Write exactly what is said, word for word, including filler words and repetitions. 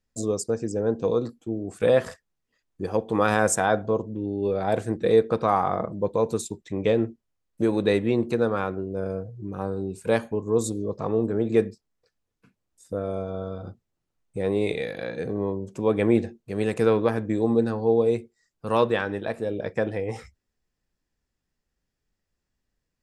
رز بسمتي زي ما انت قلت وفراخ. بيحطوا معاها ساعات برضو، عارف انت ايه، قطع بطاطس وبتنجان. بيبقوا دايبين كده مع ال- مع الفراخ والرز، بيبقى طعمهم جميل جدا. ف يعني آه، بتبقى جميلة جميلة كده، والواحد بيقوم منها وهو ايه، راضي عن الأكلة اللي أكلها يعني.